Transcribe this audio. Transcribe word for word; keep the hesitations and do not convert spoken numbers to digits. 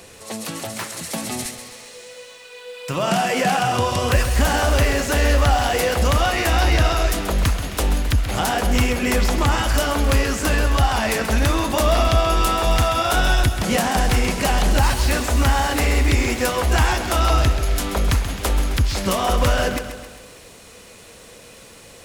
Твоя улыбка вызывает, ой-ой-ой, одним лишь взмахом вызывает любовь. Я никогда честно не видел такой, чтобы...